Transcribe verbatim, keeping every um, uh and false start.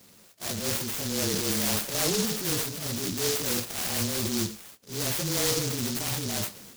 uh, versus some of the other doing now. So I would be curious to kind of get your take on maybe, you know, some of the other things we've been talking about.